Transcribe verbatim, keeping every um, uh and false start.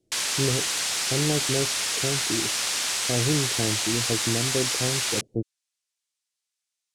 Note: Unlike most counties, Calhoun County has numbered townships